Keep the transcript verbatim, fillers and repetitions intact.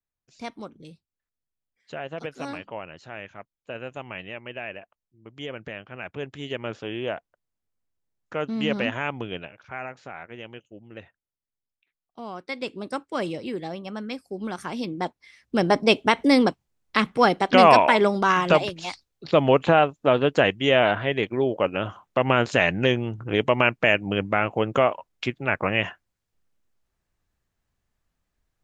แทบหมดเลยใช่ถ้าเป็นสแล้วก็มัยก่อนอ่ะใช่ครับแต่ถ้าสมัยเนี้ยไม่ได้แล้วเบี้ยมันแพงขนาดเพื่อนพี่จะมาซื้ออ่ะก็เบี้ยไปอือหือห้าหมื่นอ่ะค่ารักษาก็ยังไม่คุ้มเลยอ๋อแต่เด็กมันก็ป่วยเยอะอยู่แล้วอย่างเงี้ยมันไม่คุ้มเหรอคะเห็นแบบเหมือนแบบเด็กแป๊บหนึ่งแบบอ่ะป่วยแป๊บหนึ่ก็งก็ไปโรงพยาบาลแล้สวอย่างเงี้ยสมมติถ้าเราจะจ่ายเบี้ยให้เด็กลูกก่อนเนอะประมาณแสนหนึ่งหรือประมาณแปดหมื่นบางคนก็คิดหนักแล้วไง